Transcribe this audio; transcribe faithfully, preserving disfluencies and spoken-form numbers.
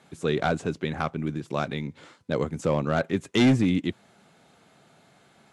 obviously, as has been happened with this Lightning Network and so on, right? It's easy if